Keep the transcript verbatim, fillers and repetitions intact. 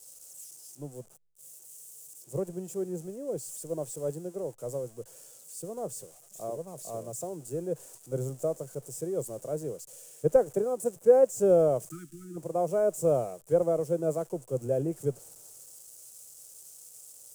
Ну вот, вроде бы ничего не изменилось, всего-навсего один игрок, казалось бы, всего-навсего. всего-навсего. А, а на самом деле на результатах это серьезно отразилось. Итак, тринадцать пять, вторая половина продолжается. Первая оружейная закупка для Liquid.